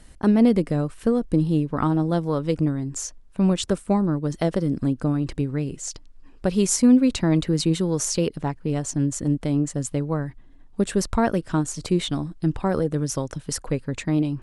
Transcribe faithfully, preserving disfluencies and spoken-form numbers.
A minute ago, Philip and he were on a level of ignorance, from which the former was evidently going to be raised. But he soon returned to his usual state of acquiescence in things as they were, which was partly constitutional and partly the result of his Quaker training.